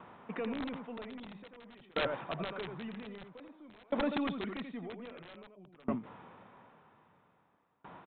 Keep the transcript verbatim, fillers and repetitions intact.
накануне в половине десятого вечера. Однако с заявлением в полицию обратилась только сегодня рано утром.